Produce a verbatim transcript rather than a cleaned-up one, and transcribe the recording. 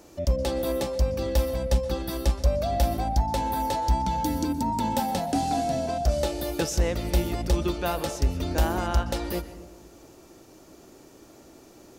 Eu sempre fiz de tudo pra você ficar.